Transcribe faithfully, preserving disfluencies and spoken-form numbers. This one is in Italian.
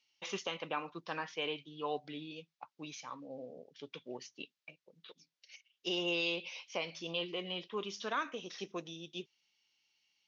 assistenti abbiamo tutta una serie di obblighi a cui siamo sottoposti. Ecco, e senti, nel, nel tuo ristorante che tipo di, di